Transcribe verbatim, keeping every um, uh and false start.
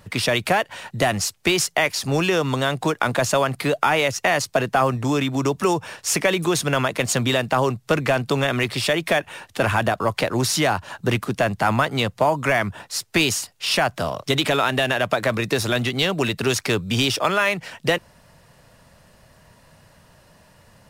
ke syarikat, dan SpaceX mula mengangkut angkasawan ke I S S pada tahun dua ribu dua puluh sekaligus menamatkan sembilan tahun pergantungan Amerika Syarikat terhadap roket Rusia berikutan tamatnya program Space Shuttle. Jadi kalau anda nak dapatkan berita selanjutnya, boleh terus ke B H Online dan